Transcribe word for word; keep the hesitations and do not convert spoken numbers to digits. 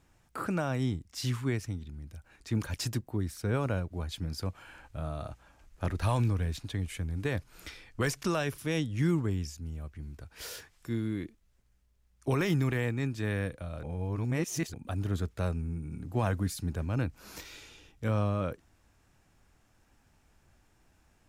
큰아이 지후의 생일입니다. 지금 같이 듣고 있어요 라고 하시면서 어, 바로 다음 노래 신청해 주셨는데 웨스트라이프의 You Raise Me Up입니다. 그 원래 이 노래는 이제 오르메시 어, 만들어졌다고 알고 있습니다만은 어,